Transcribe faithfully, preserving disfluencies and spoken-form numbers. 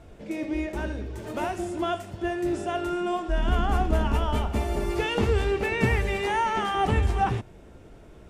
بس ما بتنزل له